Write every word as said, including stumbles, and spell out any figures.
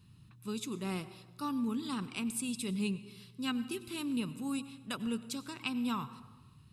Với chủ đề Con muốn làm em xê truyền hình nhằm tiếp thêm niềm vui, động lực cho các em nhỏ,